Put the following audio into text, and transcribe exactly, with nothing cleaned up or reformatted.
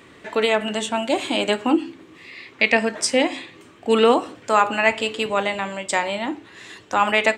করি আপনাদের সঙ্গে। এই দেখুন, এটা হচ্ছে কুলো, তো আপনারা কে কী বলেন আমি জানি না। তো আমরা এটা